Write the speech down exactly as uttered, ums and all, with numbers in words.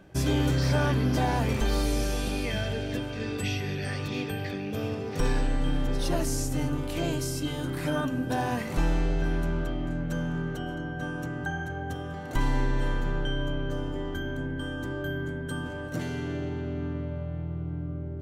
Just in case you come back.